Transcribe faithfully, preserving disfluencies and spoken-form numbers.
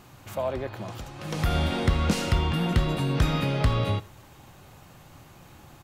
Erfahrungen gemacht.